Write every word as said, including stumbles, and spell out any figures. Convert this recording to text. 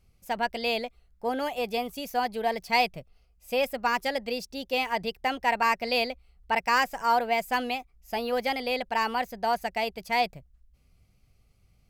सभक लेल कोनो एजेंसीसँ जुड़ल छथि। शेष बाँचल दृष्टिकेँ अधिकतम करबाक लेल प्रकाश आओर वैषम्य संयोजन लेल परामर्श दऽ सकैत छथि।